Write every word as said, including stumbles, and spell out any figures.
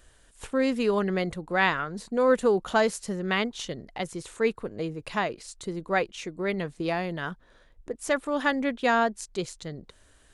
through the ornamental grounds, nor at all close to the mansion, as is frequently the case, to the great chagrin of the owner, but several hundred yards distant.